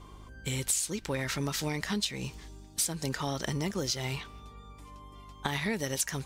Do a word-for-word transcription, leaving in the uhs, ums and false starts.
It's sleepwear from a foreign country, something called a negligee. I heard that it's comfortable.